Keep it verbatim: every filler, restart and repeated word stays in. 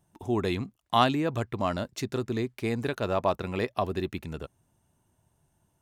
ഹൂഡയും ആലിയ ഭട്ടുമാണ് ചിത്രത്തിലെ കേന്ദ്ര കഥാപാത്രങ്ങളെ അവതരിപ്പിക്കുന്നത്.